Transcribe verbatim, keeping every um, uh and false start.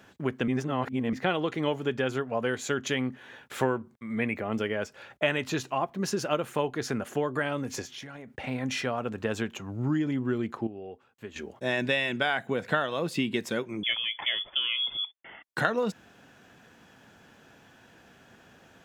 with them. He's not, you know, he's kind of looking over the desert while they're searching for minicons, I guess. And it's just Optimus is out of focus in the foreground. It's this giant pan shot of the desert. It's really, really cool visual. And then back with Carlos, he gets out and Carlos